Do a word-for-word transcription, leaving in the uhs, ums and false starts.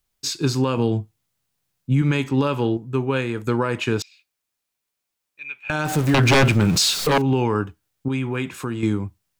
is level. You make level the way of the righteous. In the path of your judgments, O Lord, we wait for you.